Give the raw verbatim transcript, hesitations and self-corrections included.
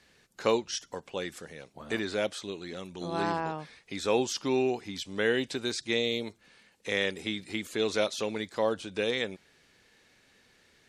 coached or played for him. Wow. It is absolutely unbelievable. Wow. He's old school. He's married to this game, and he, he fills out so many cards a day. And